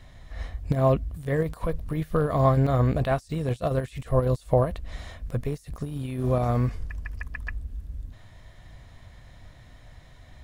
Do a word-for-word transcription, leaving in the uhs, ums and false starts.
Now, very quick briefer on um, Audacity. There's other tutorials for it, but basically you um,